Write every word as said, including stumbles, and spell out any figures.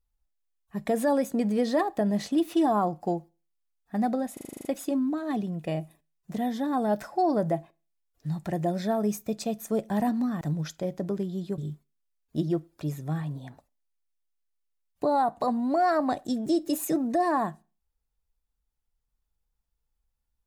Оказалось, медвежата нашли фиалку. Она была совсем маленькая, дрожала от холода, но продолжала источать свой аромат, потому что это было ее, ее призванием. «Папа, мама, идите сюда!»